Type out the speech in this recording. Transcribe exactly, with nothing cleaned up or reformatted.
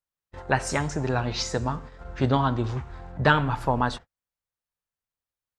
La science de l'enrichissement, je donne rendez-vous dans ma formation.